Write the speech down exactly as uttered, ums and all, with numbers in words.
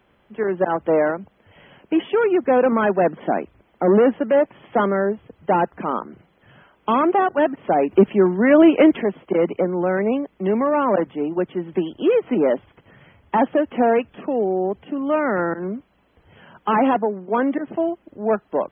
out there, be sure you go to my website, elizabeth summers dot com. On that website, if you're really interested in learning numerology, which is the easiest esoteric tool to learn, I have a wonderful workbook